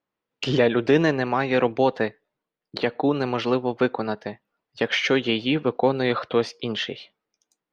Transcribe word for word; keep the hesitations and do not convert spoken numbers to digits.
Для людини немає роботи, яку неможливо виконати, якщо її виконує хтось інший.